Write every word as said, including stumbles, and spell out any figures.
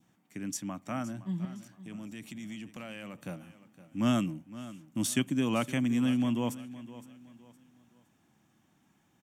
querendo se matar, né? Uhum. Eu mandei aquele vídeo pra ela, cara. Mano, não sei o que deu lá que a menina me mandou...